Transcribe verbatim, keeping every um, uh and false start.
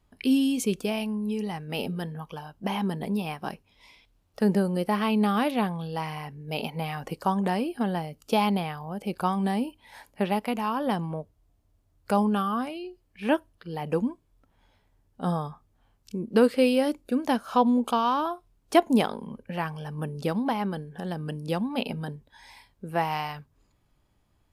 y xì chang như là mẹ mình hoặc là ba mình ở nhà vậy. Thường thường người ta hay nói rằng là mẹ nào thì con đấy, hoặc là cha nào thì con nấy. Thực ra cái đó là một câu nói rất là đúng. Ờ, đôi khi á, chúng ta không có chấp nhận rằng là mình giống ba mình hay là mình giống mẹ mình. Và